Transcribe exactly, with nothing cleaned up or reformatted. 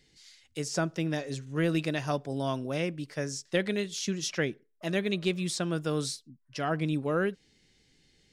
is something that is really going to help a long way, because they're going to shoot it straight and they're going to give you some of those jargony words